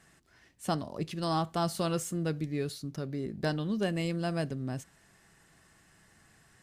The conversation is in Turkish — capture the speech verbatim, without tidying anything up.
Sen o iki bin on altıdan sonrasını da biliyorsun tabii. Ben onu deneyimlemedim mesela.